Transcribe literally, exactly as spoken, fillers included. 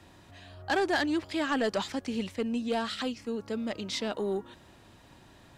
أراد أن يبقي على تحفته الفنية، حيث تم إنشاء